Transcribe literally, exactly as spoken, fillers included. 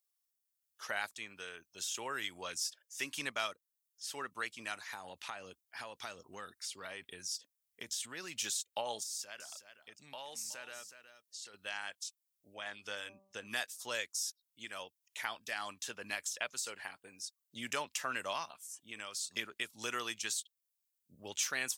crafting the the story was thinking about sort of breaking down how a pilot how a pilot works, right? Is it's really just all set up. Set up. It's all, set, all up set up so that when the the Netflix, you know, countdown to the next episode happens, you don't turn it off. You know, it it literally just will transfer